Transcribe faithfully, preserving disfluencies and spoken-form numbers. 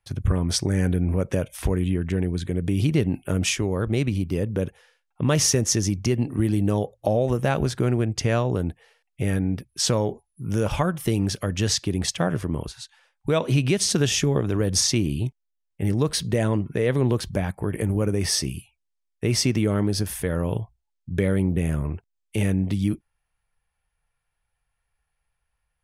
to the promised land and what that forty-year journey was going to be. He didn't, I'm sure. Maybe he did, but my sense is he didn't really know all that that was going to entail. And and so the hard things are just getting started for Moses. Well, he gets to the shore of the Red Sea, and he looks down. Everyone looks backward, and what do they see? They see the armies of Pharaoh bearing down. And you